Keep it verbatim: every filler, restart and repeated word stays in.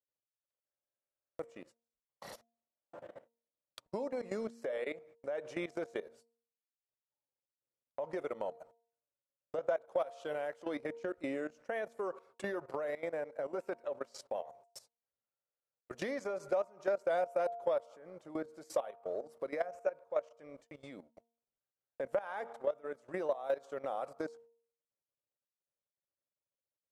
of Jesus. Who do you say that Jesus is? I'll give it a moment. Let that question actually hit your ears, transfer to your brain, and elicit a response. But Jesus doesn't just ask that question to his disciples, but he asks that question to you. In fact, whether it's realized or not, this